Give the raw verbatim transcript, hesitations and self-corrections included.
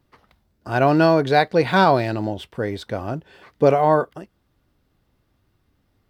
I don't know exactly how animals praise God, but our